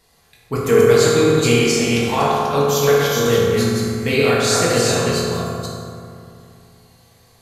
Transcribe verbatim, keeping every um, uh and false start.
With their resolute gaze and taut, outstretched limbs, they are citizens.